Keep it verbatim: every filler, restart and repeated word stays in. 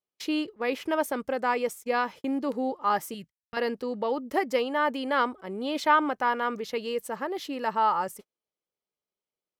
ऋषि वैष्णवसम्प्रदायस्य हिन्दुः आसीत्, परन्तु बौद्ध जैनादीनाम् अन्येषां मतानां विषये सहनशीलः आसीत्।